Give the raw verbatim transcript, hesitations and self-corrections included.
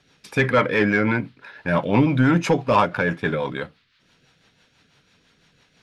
Tekrar evlerinin, yani onun düğünü çok daha kaliteli oluyor.